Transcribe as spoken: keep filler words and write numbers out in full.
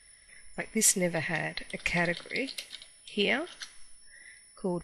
Like this never had a category here called